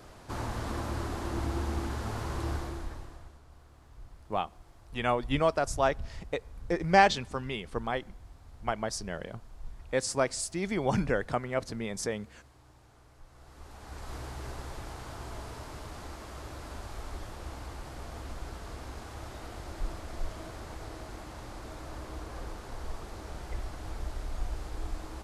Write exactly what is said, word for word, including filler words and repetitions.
Wow. You know, you know what that's like? It, it, imagine for me, for my, my, my scenario, it's like Stevie Wonder coming up to me and saying,